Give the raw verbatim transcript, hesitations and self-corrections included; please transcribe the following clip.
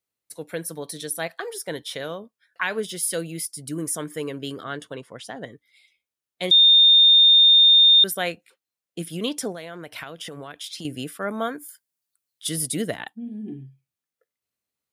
school principal to just like, I'm just going to chill. I was just so used to doing something and being on twenty-four seven. And it was like, if you need to lay on the couch and watch T V for a month, just do that. Mm-hmm.